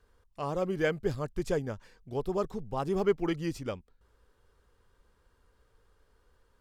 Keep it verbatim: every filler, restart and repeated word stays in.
আর আমি র‍্যাম্পে হাঁটতে চাই না। গতবার খুব বাজেভাবে পড়ে গিয়েছিলাম।